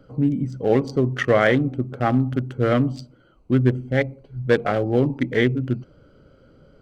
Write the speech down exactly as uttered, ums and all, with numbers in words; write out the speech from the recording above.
He is also trying to come to terms with the fact that I won't be able to